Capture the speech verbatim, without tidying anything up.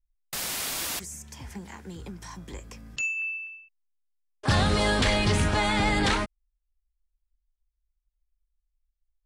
Staring at me in public. I'm your biggest fan.